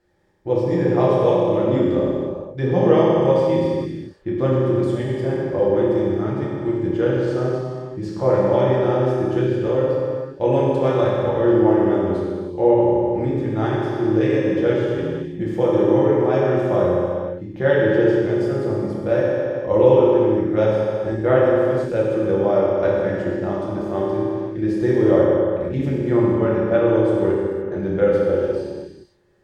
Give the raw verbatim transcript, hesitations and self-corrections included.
was neither house dog nor new dog. The whole realm was his. He plunged into the swimming tank, or went in hunting with the judge's sons. He scored an audience the judge's daughters. Along twilight or early morning meadows, or on wintry nights, he lay at the judge's feet before the roaring library fire. He carried the judge's grandsons on his back, or loaded them in the grass, and guarded footsteps through the wild adventures down to the fountain in the stable yard, and even beyond where the padlocks were and the barrel specials.